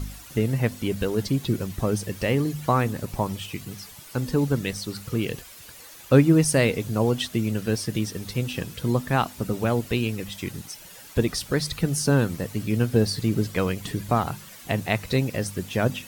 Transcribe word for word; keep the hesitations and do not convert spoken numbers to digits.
then have the ability to impose a daily fine upon students until the mess was cleared. O U S A acknowledged the university's intention to look out for the well-being of students, but expressed concern that the university was going too far and acting as the judge